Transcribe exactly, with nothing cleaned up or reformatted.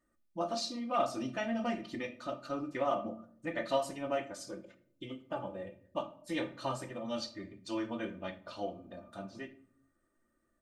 私は、そのにかいめのバイク決め、か買うときは、もう、前回川崎のバイクがすごい気に入ったので、まあ、次は川崎と同じく上位モデルのバイク買おうみたいな感じで